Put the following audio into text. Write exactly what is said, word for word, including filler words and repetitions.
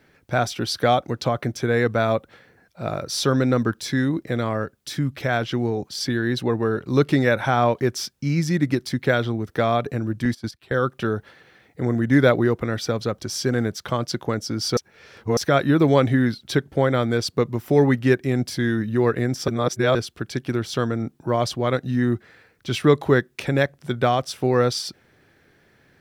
Pastor Scott. We're talking today about uh, sermon number two in our Too Casual series, where we're looking at how it's easy to get too casual with God and reduce His character. And when we do that, we open ourselves up to sin and its consequences. So, well, Scott, you're the one who took point on this, but before we get into your insight on this particular sermon, Ross, why don't you just real quick connect the dots for us?